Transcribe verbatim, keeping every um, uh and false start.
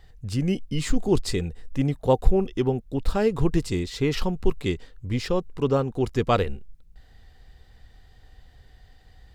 যিনি ইস্যু করছেন, তিনি কখন এবং কোথায় ঘটেছে সে সম্পর্কে বিশদ প্রদান করতে পারেন।